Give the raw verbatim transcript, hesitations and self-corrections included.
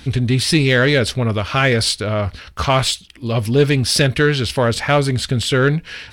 Washington, D C area. It's one of the highest uh, cost of living centers as far as housing is concerned.